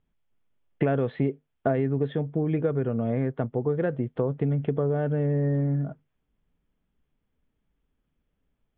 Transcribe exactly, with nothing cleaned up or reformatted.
Claro, sí, hay educación pública, pero no es, tampoco es gratis, todos tienen que pagar, eh,